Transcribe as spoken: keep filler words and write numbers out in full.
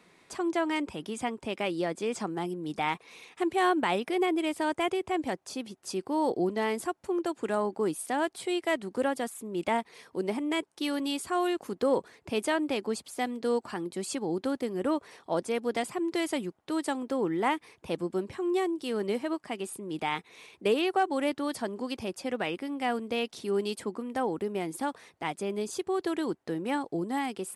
청정한 대기 상태가 이어질 전망입니다. 한편 맑은 하늘에서 따뜻한 볕이 비치고 온화한 서풍도 불어오고 있어 추위가 누그러졌습니다. 오늘 한낮 기온이 서울 구 도, 대전, 대구 십삼 도, 광주 십오 도 등으로 어제보다 삼 도에서 육 도 정도 올라 대부분 평년 기온을 회복하겠습니다. 내일과 모레도 전국이 대체로 맑은 가운데 기온이 조금 더 오르면서 낮에는 십오 도를 웃돌며 온화하겠습니다.